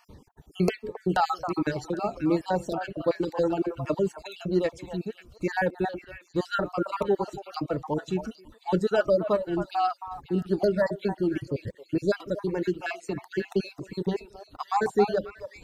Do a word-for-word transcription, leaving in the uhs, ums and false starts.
Event उनका आखिरी match होगा। Mega seven world number one doubles खेल भी रह चुकी है। तेरह अप्रैल दो हजार पंद्रह में वो यहाँ पर पहुंची थी। मौजूदा तौर पर उनका उनकी वर्ल्ड रैंकिंग ट्वेंटी फोर है। मेगा तकरीबन एक से फीमेल हमारे से